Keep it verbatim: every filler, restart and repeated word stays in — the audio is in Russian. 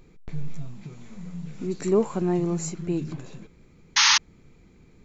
ведь леха на велосипеде